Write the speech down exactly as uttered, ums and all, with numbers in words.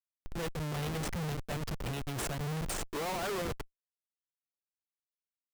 where the mind is connected to any assignments? Well, I wrote